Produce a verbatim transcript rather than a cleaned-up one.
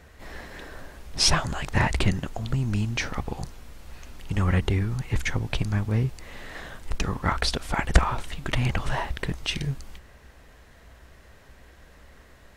Sound like that can only mean trouble. You know what I'd do if trouble came my way? I'd throw rocks to fight it off. You could handle that, couldn't you?